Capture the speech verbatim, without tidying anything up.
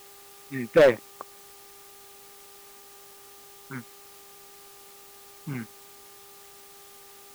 嗯，对，嗯嗯。